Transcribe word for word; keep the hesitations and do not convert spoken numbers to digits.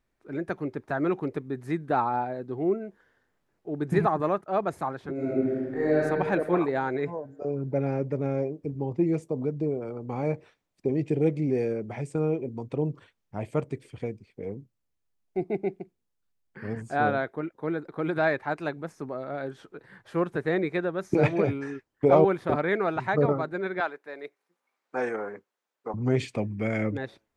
اللي انت كنت بتعمله كنت بتزيد ع- دهون وبتزيد عضلات، اه بس علشان آه، صباح الفل يعني. اه ده انا ده انا المواطير يا اسطى بجد معايا في تنمية الرجل، بحس ان انا البنطلون هيفرتك في خادي، فاهم؟ بس لا كل كل كل ده هيتحط لك، بس بقى ش- شورت تاني كده بس اول في الاول. اول شهرين ولا حاجة، وبعدين نرجع للتاني. ايوه ايوه. طب ماشي، طب آه، ماشي.